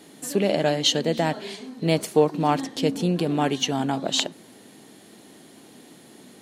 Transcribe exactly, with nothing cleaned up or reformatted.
محصول ارائه شده در نتورک مارکتینگ ماریجوانا باشه.